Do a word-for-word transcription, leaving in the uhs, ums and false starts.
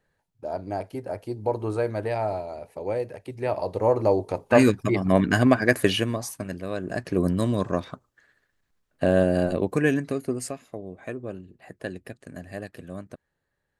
لان اكيد اكيد برضو زي ما ليها فوائد اكيد ليها اضرار لو ايوه كترت طبعا، فيها. هو من اهم حاجات في الجيم اصلا اللي هو الاكل والنوم والراحه. آه وكل اللي انت قلته ده صح، وحلوه الحته اللي الكابتن قالها لك اللي هو انت